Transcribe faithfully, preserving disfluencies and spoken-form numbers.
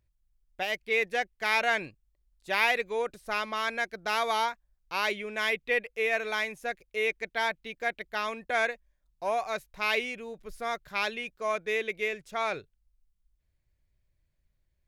पैकेजक कारण, चारि गोट सामानक दावा आ यूनाइटेड एयरलाइन्सक एक टा टिकट काउण्टर अस्थायी रूपसँ खाली कऽ देल गेल छल।